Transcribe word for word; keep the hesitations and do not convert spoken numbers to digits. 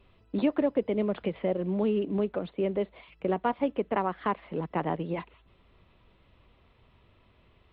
Y yo creo que tenemos que ser muy, muy conscientes que la paz hay que trabajársela cada día.